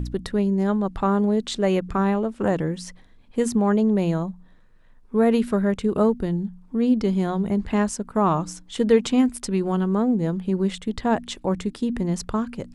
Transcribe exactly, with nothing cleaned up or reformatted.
between them, upon which lay a pile of letters, his morning mail, ready for her to open, read to him, and pass across, should there chance to be one among them he wished to touch or to keep in his pocket.